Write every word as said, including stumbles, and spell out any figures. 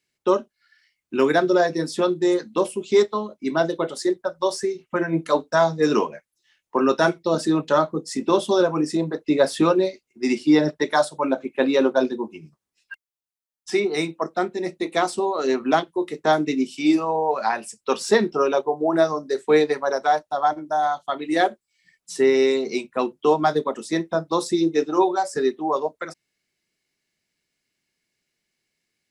logrando la detención de dos sujetos y más de cuatrocientas dosis fueron incautadas de droga. Por lo tanto, ha sido un trabajo exitoso de la Policía de Investigaciones, dirigida en este caso por la Fiscalía Local de Coquimbo. Sí, es importante en este caso, eh, blancos que estaban dirigidos al sector centro de la comuna, donde fue desbaratada esta banda familiar. Se incautó más de cuatrocientas dosis de droga, se detuvo a dos personas.